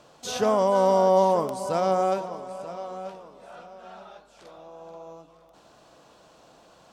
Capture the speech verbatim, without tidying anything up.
چون سر